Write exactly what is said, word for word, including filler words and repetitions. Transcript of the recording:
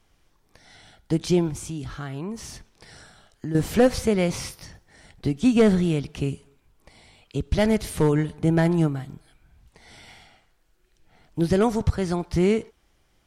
de James C. Hines, Le fleuve céleste de Guy Gavrielke et Planetfall d'Emma Newman. Nous allons vous présenter